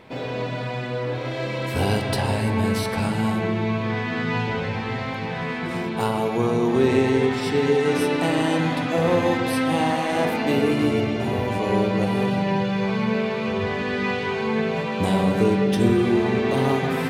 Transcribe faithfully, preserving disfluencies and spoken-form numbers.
The time has come, our wishes and hopes have been overrun. Now the two of